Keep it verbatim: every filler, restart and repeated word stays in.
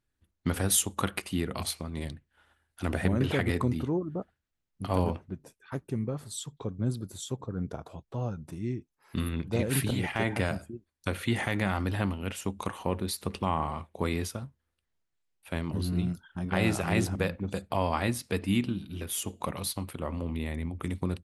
ما فيهاش سكر كتير اصلا يعني. انا ما هو بحب انت الحاجات دي. بالكنترول بقى، انت بت- اه. بتتحكم بقى في السكر، نسبة السكر انت هتحطها قد ايه، أمم، ده انت في اللي بتتحكم حاجة. فيه. طب في حاجة اعملها من غير سكر خالص تطلع كويسة؟ فاهم امم قصدي؟ حاجة عايز عايز اعملها ب... من غير ب... سكر. اه عايز بديل للسكر اصلا في العموم، يعني ممكن يكون